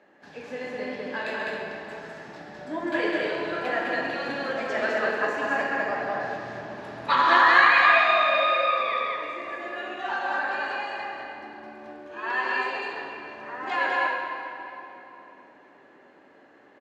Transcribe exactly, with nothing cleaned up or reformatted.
Excelente. A ver, a ver. Nombre de uno que era tratamiento de echar las cosas así para cargar. ¡Ah!